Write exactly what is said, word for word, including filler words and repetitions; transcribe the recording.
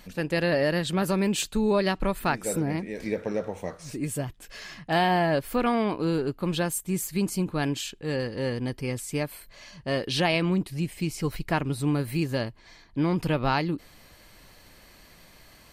Portanto, era, eras mais ou menos tu a olhar para o fax, exatamente, não é? Ir para olhar para o fax. Exato. Uh, foram, uh, como já se disse, vinte e cinco anos uh, uh, na T S F. Uh, já é muito difícil ficarmos uma vida num trabalho.